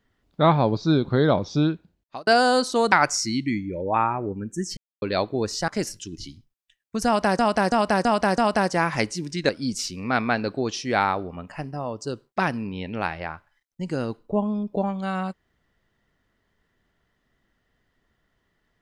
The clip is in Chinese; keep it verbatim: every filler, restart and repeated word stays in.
大家好，我是奎老师。好的，说大旗旅游啊，我们之前有聊过虾 case 主题，不知道大家大大大大大大家还记不记得疫情慢慢的过去啊？我们看到这半年来啊，那个观光啊，